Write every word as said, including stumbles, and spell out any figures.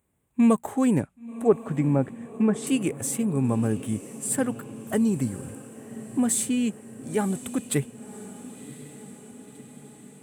ꯃꯈꯣꯏꯅ ꯄꯣꯠ ꯈꯨꯗꯤꯡꯃꯛ ꯃꯁꯤꯒꯤ ꯑꯁꯦꯡꯕ ꯃꯃꯜꯒꯤ ꯁꯔꯨꯛ ꯑꯅꯤꯗ ꯌꯣꯜꯂꯤ꯫ ꯃꯁꯤ ꯌꯥꯝꯅ ꯇꯨꯀꯠꯆꯩ꯫